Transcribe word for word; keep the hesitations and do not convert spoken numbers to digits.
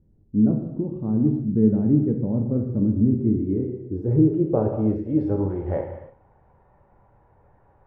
نفس کو خالص بیداری کے طور پر سمجھنے کے لیے ذہن کی پاکیزگی ضروری ہے۔